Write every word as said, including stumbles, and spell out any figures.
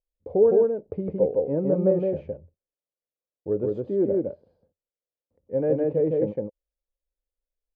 important people in the mission were the students. In education,